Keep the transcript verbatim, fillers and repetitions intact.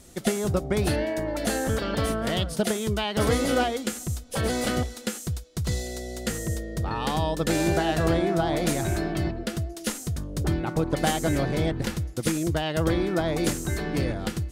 You feel the beat. It's the Beanbagger Relay. Oh, the Beanbagger Relay. Now put the bag on your head. The Beanbagger Relay. Yeah.